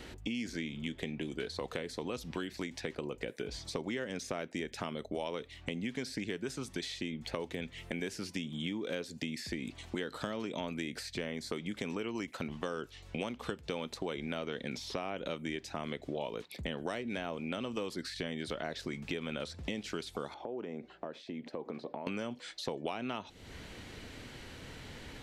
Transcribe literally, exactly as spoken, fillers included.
easy you can do this. Okay, so let's briefly take a look at this. So we are inside the Atomic wallet, and you can see here, this is the SHIB token, and this is the U S D C. We are currently on the exchange, so you can literally convert one crypto into another inside of the Atomic wallet. And right now, none of those exchanges are actually giving us interest for holding our SHIB tokens on them. So why not